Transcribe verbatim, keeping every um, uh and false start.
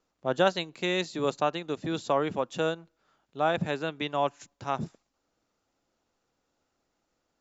But just in case you were starting to feel sorry for Chen, life hasn't been all tough.